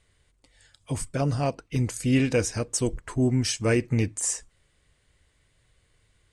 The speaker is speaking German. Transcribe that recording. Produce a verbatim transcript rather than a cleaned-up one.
Auf Bernhard entfiel das Herzogtum Schweidnitz.